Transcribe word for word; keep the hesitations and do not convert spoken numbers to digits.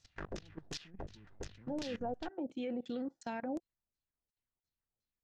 Não, exatamente. E eles lançaram